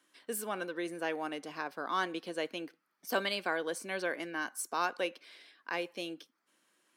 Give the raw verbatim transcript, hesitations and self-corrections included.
This is one of the reasons I wanted to have her on, because I think so many of our listeners are in that spot. Like, I think